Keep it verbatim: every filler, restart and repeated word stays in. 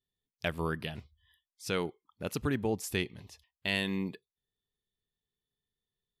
ever again. So that's a pretty bold statement. And